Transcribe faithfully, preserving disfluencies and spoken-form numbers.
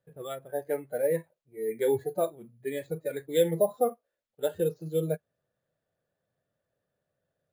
طبعا تخيل كده انت رايح جو شتاء والدنيا شتي عليك وجاي متأخر، في الآخر الأستاذ يقول لك